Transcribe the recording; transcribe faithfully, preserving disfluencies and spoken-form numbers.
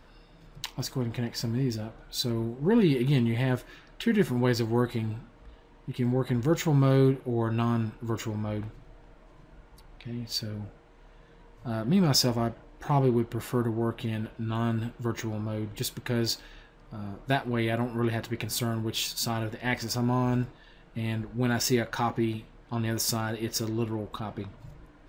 Let's go ahead and connect some of these up. So really, again, you have two different ways of working. You can work in virtual mode or non-virtual mode. Okay, so uh, me myself, I probably would prefer to work in non-virtual mode, just because uh, that way I don't really have to be concerned which side of the axis I'm on, and when I see a copy on the other side, it's a literal copy.